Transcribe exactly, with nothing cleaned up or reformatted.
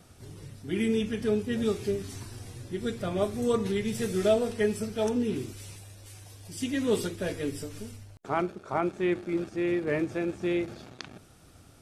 बीड़ी नहीं पीते उनके भी होते हैं। ये कोई तंबाकू और बीड़ी से जुड़ा हुआ कैंसर का वो नहीं है, किसी के भी हो सकता है कैंसर। तो खान खान से, पीन से, रहन सहन से,